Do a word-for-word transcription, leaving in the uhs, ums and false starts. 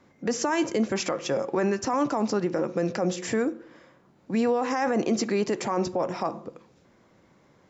Besides infrastructure, when the town council development comes true, we will have an integrated transport hub.